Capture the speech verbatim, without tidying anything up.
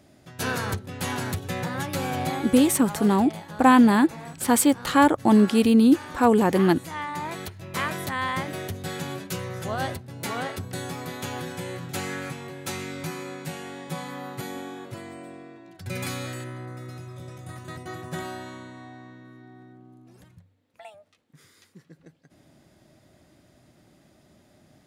बे सावथुनाव प्राणआ सासे थार अनगिरिनि फाव लादोंमोन।